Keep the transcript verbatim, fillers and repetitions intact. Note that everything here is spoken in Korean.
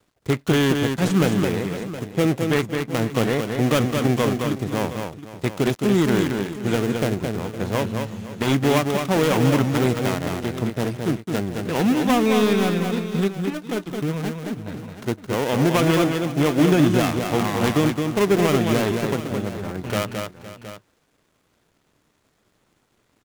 댓글 백팔십만인데 구천 구백만 건의 공감 비공감을 클릭해서 댓글의 순위를 조작을 했다는 거죠. 그래서 네이버와 카카오의 업무를 방해했다. 이게 검찰의 핵심 입장입니다. 업무 방해라는 게 그냥까지 구형을 할 수 있나요? 그렇죠. 업무 방해는 그냥 오 년 이하, 벌금 천오백만 원 이하의 처벌이 가능합니다. 그러니까